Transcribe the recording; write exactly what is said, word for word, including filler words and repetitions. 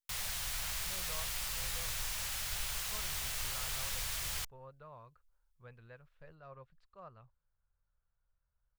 No dog, no dog. Suddenly ran out of this poor dog when the letter fell out of its collar.